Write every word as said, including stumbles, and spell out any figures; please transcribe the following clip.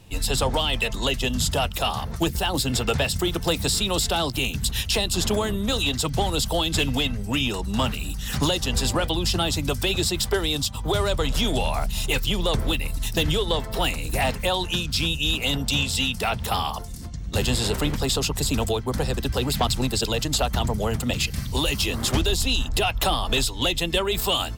has arrived at Legends dot com with thousands of the best free-to-play casino-style games, chances to earn millions of bonus coins and win real money. Legends is revolutionizing the Vegas experience wherever you are. If you love winning, then you'll love playing at L E G E N D Z dot com. Legends is a free-to-play social casino. Void where prohibited. Play responsibly. Visit Legends dot com for more information. Legends with a Z dot com is legendary fun.